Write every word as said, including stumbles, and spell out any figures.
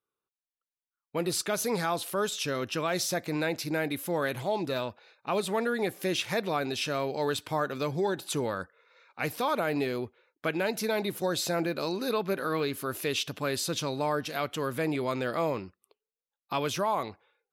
When discussing Hal's first show, July second, nineteen ninety-four, at Holmdel, I was wondering if Phish headlined the show or was part of the Horde tour. I thought I knew, but nineteen ninety-four sounded a little bit early for Phish to play such a large outdoor venue on their own. I was wrong.